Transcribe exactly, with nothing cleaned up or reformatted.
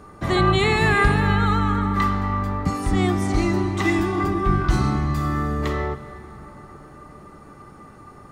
Then you seems you too.